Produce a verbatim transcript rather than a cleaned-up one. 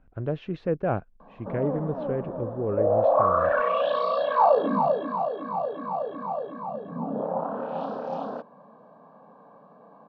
And as she said that, she gave him a thread of wool in his hand.